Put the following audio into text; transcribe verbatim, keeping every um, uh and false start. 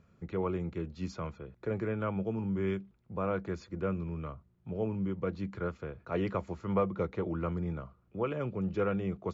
nin kɛwale in kɛ ji sanfɛ kɛrɛnkɛrɛnnenya mɔgɔ minnu bɛ baara kɛ sigida ninnu na mɔgɔ minnu bɛ baji kɛrɛfɛ k'a ye k'a fɔ fɛnba bɛ ka kɛ u lamini na waleya in kɔni diyara ne ye